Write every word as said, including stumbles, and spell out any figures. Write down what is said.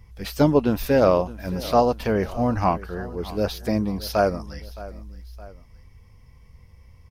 They stumbled and fell, and the solitary horn-honker was left standing silently.